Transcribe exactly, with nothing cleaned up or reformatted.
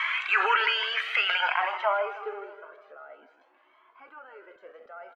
You will leave feeling energized and revitalized. Head on over to the dive